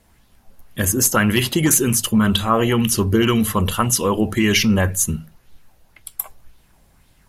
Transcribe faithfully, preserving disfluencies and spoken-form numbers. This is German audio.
Es ist ein wichtiges Instrumentarium zur Bildung von transeuropäischen Netzen.